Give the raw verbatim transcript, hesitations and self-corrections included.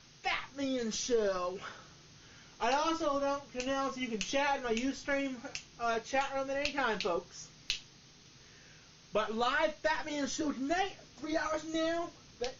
Fat Man Show. I also don't announce you can chat in my Ustream uh, chat room at any time, folks. But live Fat Man Show tonight, three hours now. That